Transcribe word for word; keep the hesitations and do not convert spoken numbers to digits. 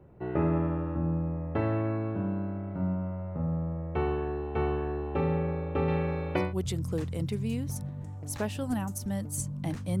which include interviews, special announcements, and in